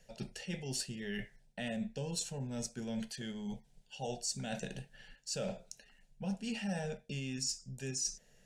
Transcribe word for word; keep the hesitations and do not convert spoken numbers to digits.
the tables here, and those formulas belong to Holt's method. So what we have is this